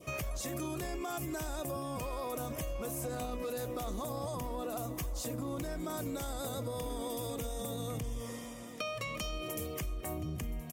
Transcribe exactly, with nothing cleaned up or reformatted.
چگونه من نبارم مثل ابر بهارم چگونه من نبارم